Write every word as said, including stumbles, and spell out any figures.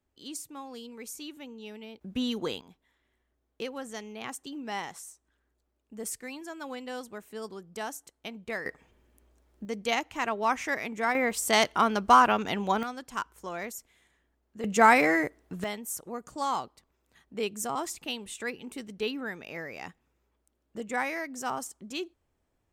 East Moline Receiving Unit B-Wing. It was a nasty mess. The screens on the windows were filled with dust and dirt. The deck had a washer and dryer set on the bottom and one on the top floors. The dryer vents were clogged. The exhaust came straight into the day room area. The dryer exhaust did